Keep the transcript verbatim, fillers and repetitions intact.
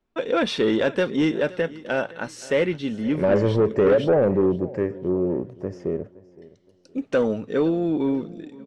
Eu achei, até, e até a, a série de livros... Mas o roteiro é bom do, do, ter, do, do terceiro. Então, eu, eu